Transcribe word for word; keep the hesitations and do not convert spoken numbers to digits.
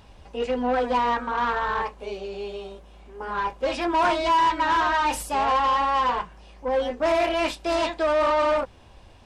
Ты же моя мати, мати ж моя Нася, ой береш ти то.